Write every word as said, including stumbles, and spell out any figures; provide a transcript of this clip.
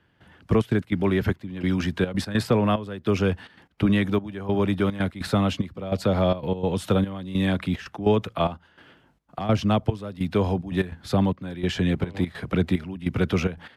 prostriedky boli efektívne využité, aby sa nestalo naozaj to, že tu niekto bude hovoriť o nejakých sanačných prácach a o odstraňovaní nejakých škôd a až na pozadí toho bude samotné riešenie pre tých, pre tých ľudí, pretože